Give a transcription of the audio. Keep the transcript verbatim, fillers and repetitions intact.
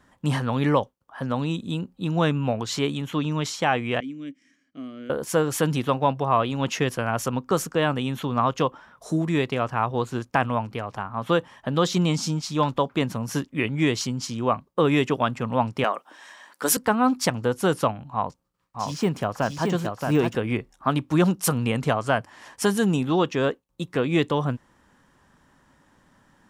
你很容易漏，很容易因因为某些因素，因为下雨啊，因为呃身身体状况不好，因为确诊啊，什么各式各样的因素，然后就忽略掉它，或是淡忘掉它。好，所以很多新年新希望都变成是元月新希望，二月就完全忘掉了。可是刚刚讲的这种好。极限挑战，它就是只有一个月，好，你不用整年挑战，甚至你如果觉得一个月都很